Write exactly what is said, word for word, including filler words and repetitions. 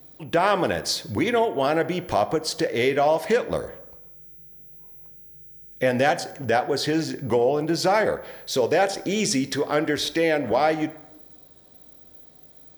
dominance. We don't want to be puppets to Adolf Hitler. And that's that was his goal and desire. So that's easy to understand why you